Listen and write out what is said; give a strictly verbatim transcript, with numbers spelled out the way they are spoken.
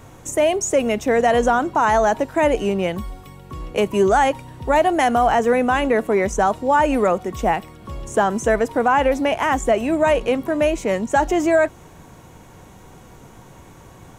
Same signature that is on file at the credit union. If you like, write a memo as a reminder for yourself why you wrote the check. Some service providers may ask that you write information such as your